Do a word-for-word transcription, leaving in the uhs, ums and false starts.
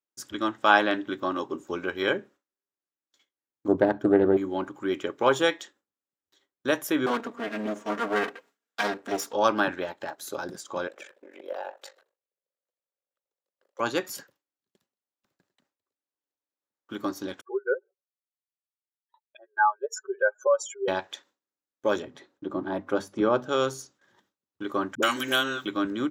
click on File and click on Open Folder here. Go back to wherever you want to create your project. Let's say we want to create a new folder where I'll place all my React apps. So I'll just call it React Projects. Click on Select Folder. And now let's create our first React project. Click on Add Trust the Authors. Click on Terminal. Click on New